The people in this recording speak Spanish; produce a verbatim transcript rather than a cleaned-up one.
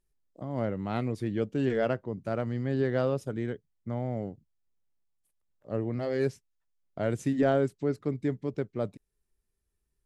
No, hermano, si yo te llegara a contar, a mí me ha llegado a salir, no, alguna vez, a ver si ya después con tiempo te platico